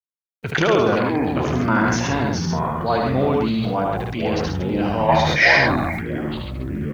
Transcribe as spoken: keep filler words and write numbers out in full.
A clothing of a man's hands marked like molding what appears to be a horse shoe.